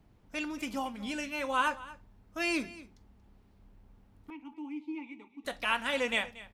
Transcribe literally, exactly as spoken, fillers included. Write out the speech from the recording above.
เฮ้ยแล้วมึงจะยอมอย่างนี้เลยไงวะเฮ้ยไม่ทำตัวให้เหี้ยอย่างนี้เดี๋ยวกูจัดการให้เลยเนี่ย